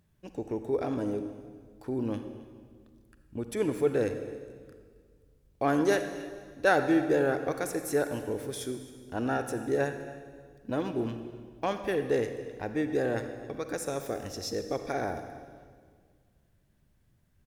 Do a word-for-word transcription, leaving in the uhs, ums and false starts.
Nkokroko amanyɔkuw no, motuu no fo dɛ ɔnyɛ da aber biara ɔkasa tia nkorɔfo so anaa tebea na mbom ɔmper dɛ aber biara ɔbɛkasa afa nhyehyɛe papa a